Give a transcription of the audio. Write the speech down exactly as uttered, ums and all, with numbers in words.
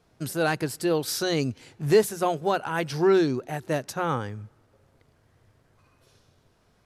that I could still sing. This is on what I drew at that time.